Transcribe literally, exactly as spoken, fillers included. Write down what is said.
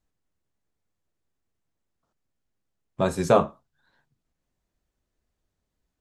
Bah, c'est ça.